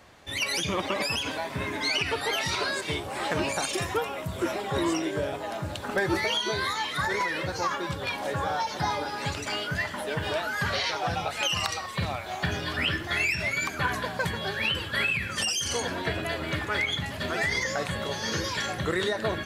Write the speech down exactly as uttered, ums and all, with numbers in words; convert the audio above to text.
Bay, buta ka bay. Bay, may buta comping. Ay sa... Sir Ben. Ay sa Ben. Basta makalakas na. Ice ko. Bay. Ice ko. Gorilla ko.